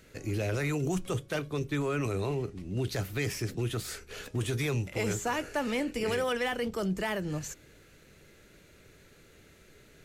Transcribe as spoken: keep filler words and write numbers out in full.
Y la verdad que un gusto estar contigo de nuevo, muchas veces, muchos, mucho tiempo. Exactamente, qué bueno volver a reencontrarnos.